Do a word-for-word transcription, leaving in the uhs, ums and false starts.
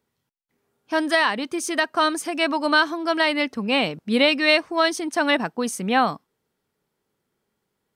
현재 알유티씨닷컴 세계복음화 헌금라인을 통해 미래교회 후원 신청을 받고 있으며